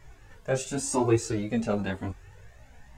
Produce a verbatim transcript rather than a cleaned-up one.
That's just solely so you can tell the difference.